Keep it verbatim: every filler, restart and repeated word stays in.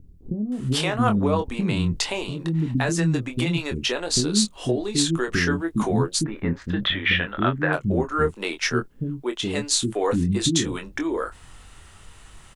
cannot well be maintained, as in the beginning of Genesis, Holy Scripture records the institution of that order of nature which henceforth is to endure.